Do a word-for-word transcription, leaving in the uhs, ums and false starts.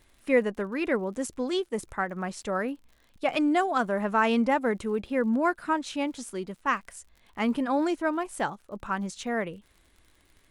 fear that the reader will disbelieve this part of my story, yet in no other have I endeavored to adhere more conscientiously to facts, and can only throw myself upon his charity.